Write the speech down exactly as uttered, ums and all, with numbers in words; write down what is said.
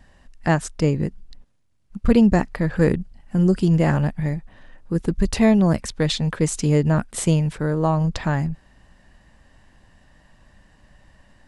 asked David, putting back her hood and looking down at her with the paternal expression Christy had not seen for a long time.